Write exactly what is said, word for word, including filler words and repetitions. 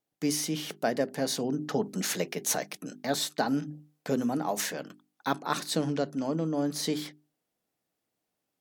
bis sich bei der Person Totenflecke zeigten. Erst dann könne man aufhören. Ab achtzehnhundertneunundneunzig